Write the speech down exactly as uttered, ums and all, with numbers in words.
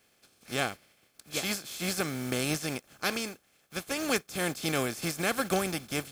Yeah. yeah. She's she's amazing. I mean, the thing with Tarantino is he's never going to give